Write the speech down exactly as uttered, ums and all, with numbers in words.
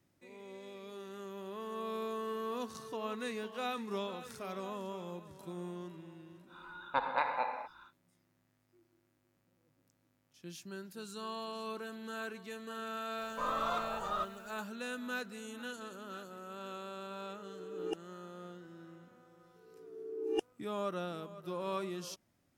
خانه غم را خراب کن، چشم انتظار مرگ من اهل مدینه، یا رب دعای